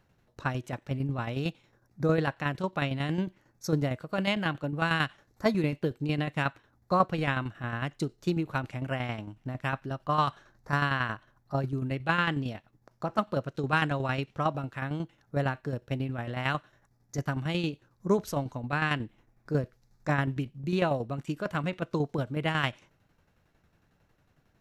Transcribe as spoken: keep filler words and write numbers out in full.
ภัยจากแผ่นดินไหวโดยหลักการทั่วไปนั้นส่วนใหญ่เขาก็แนะนำกันว่าถ้าอยู่ในตึกเนี่ยนะครับก็พยายามหาจุดที่มีความแข็งแรงนะครับแล้วก็ถ้าเอออยู่ในบ้านเนี่ยก็ต้องเปิดประตูบ้านเอาไว้เพราะบางครั้งเวลาเกิดแผ่นดินไหวแล้วจะทำให้รูปทรงของบ้านเกิดการบิดเบี้ยวบางทีก็ทำให้ประตูเปิดไม่ได้